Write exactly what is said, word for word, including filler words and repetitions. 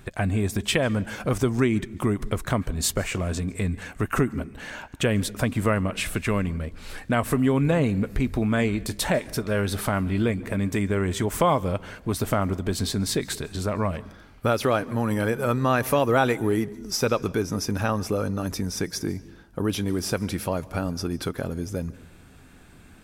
and he is the chairman of the Reed Group of companies specialising in recruitment. James, thank you very much for joining me. Now, from your name, people may detect that there is a family link, and indeed there is. Your father was the founder of the business in the sixties, is that right? That's right. Morning, Elliot. Uh, my father, Alec Reed, set up the business in Hounslow in nineteen sixty, originally with seventy-five pounds that he took out of his then